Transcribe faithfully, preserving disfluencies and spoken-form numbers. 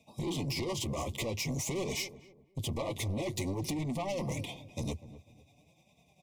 isn't just about catching fish. It's about connecting with the environment and the